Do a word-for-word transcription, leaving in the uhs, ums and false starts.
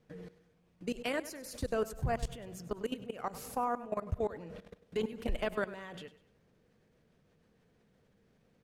The answers to those questions, believe me, are far more important than you can ever imagine.